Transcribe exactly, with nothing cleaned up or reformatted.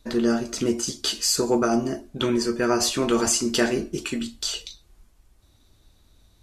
De l'arithmétique soroban, dont les opérations de racine carrée et cubique.